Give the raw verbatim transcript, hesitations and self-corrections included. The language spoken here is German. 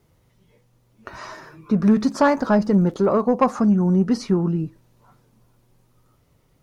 Die Blütezeit reicht in Mitteleuropa von Juni bis Juli.